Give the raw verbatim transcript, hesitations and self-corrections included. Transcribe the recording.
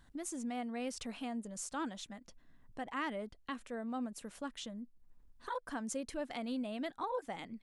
Missus Mann raised her hands in astonishment, but added, after a moment's reflection, "How comes he to have any name at all, then?